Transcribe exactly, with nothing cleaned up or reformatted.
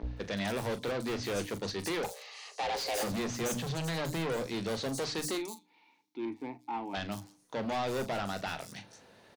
que tenían los otros dieciocho positivos. Para hacer los dieciocho son negativos y dos son positivos, tú dices, ah, bueno, ¿cómo hago para matarme?